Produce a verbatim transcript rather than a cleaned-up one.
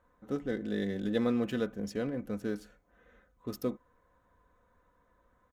Entonces le le le llaman mucho la atención, entonces justo